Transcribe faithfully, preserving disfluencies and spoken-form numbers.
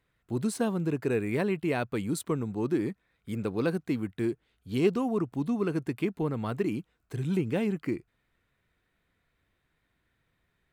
புதுசா வந்திருக்கிற ரியாலிட்டி ஆப்ப யூஸ் பண்ணும்போது இந்த உலகத்தை விட்டு ஏதோ ஒரு புது உலகத்துக்கே போன மாதிரி த்ரில்லிங்கா இருக்கு.